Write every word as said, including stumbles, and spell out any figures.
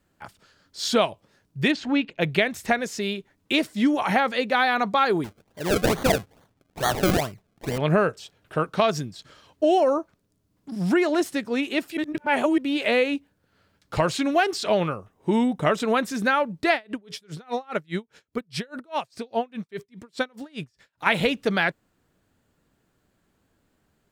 So this week against Tennessee, if you have a guy on a bye week, and they're both good, Bradford Wayne, Jalen Hurts, Kirk Cousins, or realistically, if you would be a Carson Wentz owner, who Carson Wentz is now dead, which there's not a lot of you, but Jared Goff still owned in fifty percent of leagues. I hate the match.